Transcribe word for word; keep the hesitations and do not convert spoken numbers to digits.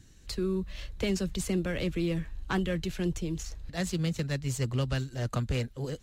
to tenth of December every year under different themes. As you mentioned, that is a global uh, campaign.